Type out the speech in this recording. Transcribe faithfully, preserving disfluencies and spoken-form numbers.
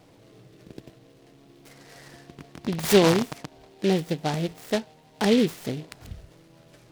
Джой называется Алисой.